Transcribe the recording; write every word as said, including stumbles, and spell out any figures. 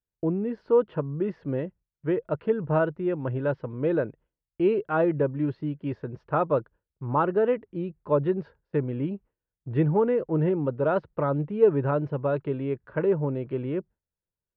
उन्नीस सौ छब्बीस में, वे अखिल भारतीय महिला सम्मेलन, एआईडब्ल्यूसी की संस्थापक मार्गरेट ई. कजिन्स से मिलीं, जिन्होंने उन्हें मद्रास प्रांतीय विधानसभा के लिए खड़े होने के लिए